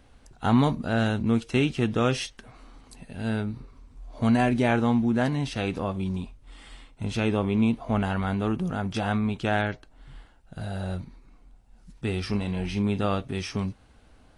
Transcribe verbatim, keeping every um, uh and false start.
اما نکته‌ای که داشت هنرگردان بودن شهید آوینی. شهید آوینی هنرمندا رو دور هم جمع می‌کرد، بهشون انرژی میداد، بهشون